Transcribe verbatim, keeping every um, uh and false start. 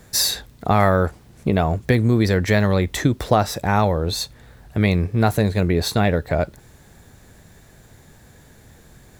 are, you know, big movies are generally two plus hours. I mean, nothing's going to be a Snyder cut.